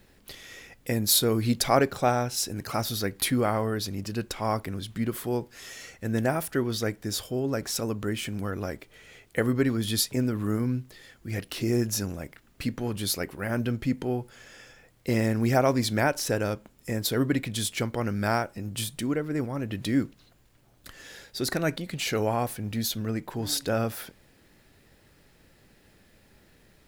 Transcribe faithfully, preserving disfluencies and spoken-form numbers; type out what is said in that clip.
And so he taught a class, and the class was like two hours, and he did a talk, and it was beautiful. And then after was like this whole like celebration where like everybody was just in the room. We had kids and like people, just like random people. And we had all these mats set up. And so everybody could just jump on a mat and just do whatever they wanted to do. So it's kind of like you could show off and do some really cool stuff.